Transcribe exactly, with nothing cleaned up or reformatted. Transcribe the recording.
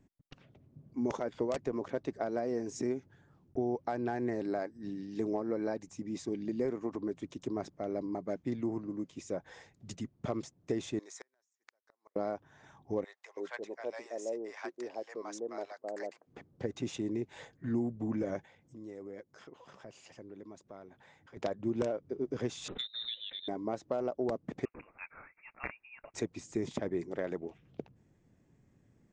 Mokgatlo wa Democratic Alliance o ananela lengolo la ditsebiso le le rometsweng ke masepala mabapi le ho lokisa di-pump station. Sena se tla ka mora hore Democratic Alliance e hatelle masepala ka petition le ho bula nyewe kgahlano le masepala. Re tla dula re na masepala o wa tshepisitse setjhabeng. Re a leboha.